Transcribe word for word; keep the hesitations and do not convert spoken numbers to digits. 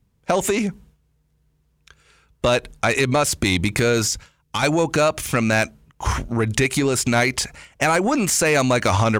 healthy, but I, it must be because I woke up from that ridiculous night, and I wouldn't say I'm like one hundred